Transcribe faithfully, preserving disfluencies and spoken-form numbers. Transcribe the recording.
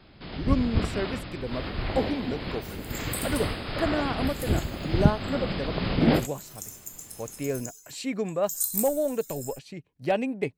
Room ꯁꯔꯚꯤꯁꯀꯤꯗꯃꯛ ꯑꯍꯨꯝꯂꯛ ꯀꯧꯒꯅꯤ, ꯑꯗꯨꯒ ꯀꯅꯥ ꯑꯃꯠꯇꯅ ꯂꯥꯛꯅꯕꯒꯤꯗꯃꯛ ꯋꯥ ꯁꯥꯗꯦ꯫ ꯍꯣꯇꯦꯜꯅ ꯑꯁꯤꯒꯨꯝꯕ ꯃꯑꯣꯡꯗ ꯇꯧꯕ ꯑꯁꯤ ꯌꯥꯅꯤꯡꯗꯦ꯫